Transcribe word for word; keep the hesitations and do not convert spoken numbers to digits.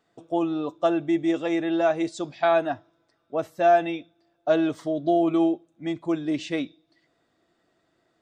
القلب بغير الله سبحانه، والثاني الفضول من كل شيء.